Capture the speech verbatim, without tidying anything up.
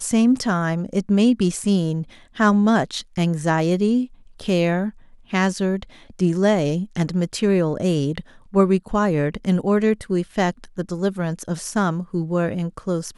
same time, it may be seen how much anxiety, care, hazard, delay, and material aid were required in order to effect the deliverance of some who were in close